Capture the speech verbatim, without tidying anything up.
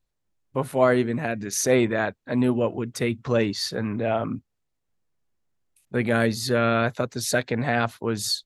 before I even had to say that, I knew what would take place. And um, the guys, uh, I thought the second half was